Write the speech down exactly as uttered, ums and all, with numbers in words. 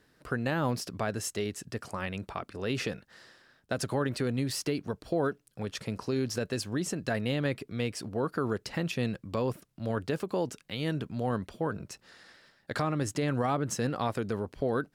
pronounced by the state's declining population. That's according to a new state report, which concludes that this recent dynamic makes worker retention both more difficult and more important. Economist Dan Robinson authored the report.